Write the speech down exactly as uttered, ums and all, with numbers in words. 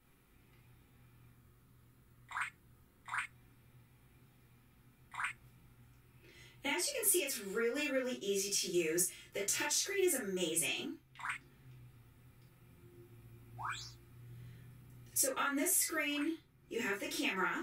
And as you can see, it's really, really easy to use. The touchscreen is amazing. So on this screen, you have the camera.